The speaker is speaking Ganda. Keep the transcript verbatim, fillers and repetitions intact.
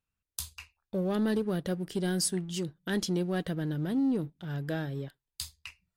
Ow'amali bw'atabukira nsujju anti ne bw'ataba na mannyo agaaya.